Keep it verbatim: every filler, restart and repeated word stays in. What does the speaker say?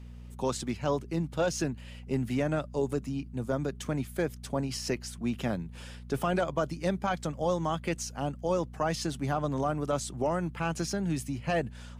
of course, to be held in person in Vienna over the November twenty-fifth, twenty-sixth weekend. To find out about the impact on oil markets and oil prices, we have on the line with us Warren Patterson, who's the head